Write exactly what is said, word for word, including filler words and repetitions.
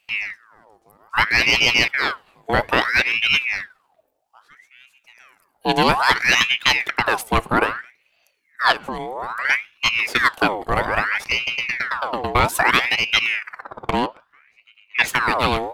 Inilah yang kepada setiap orang. Aku siapkan orang-orang. Bahasa ini. Bersama yang